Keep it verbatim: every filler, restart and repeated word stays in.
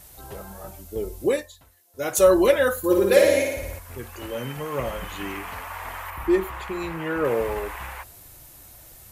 Glenn Morangi Blue, which, that's our winner for the day. It's Glenn Morangi, fifteen-year-old